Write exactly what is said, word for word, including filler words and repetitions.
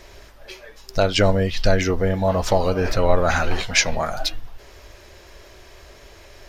در جامعه‌ای که تجربه‌ای ما را فاقد اعتبار و حقیر می‌شمارد.